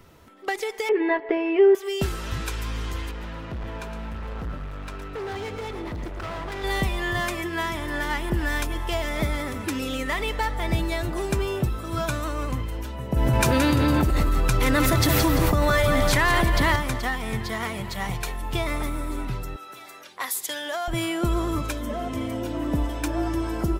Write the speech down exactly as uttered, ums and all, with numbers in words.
But you didn't have to use me. No, you didn't have to go and lie, lie, lie, lie, lie again. Nilidhani papa ni nyangumi. Mm-hmm. And I'm such a fool for wanting to try, try, try, try, try again. I still love you.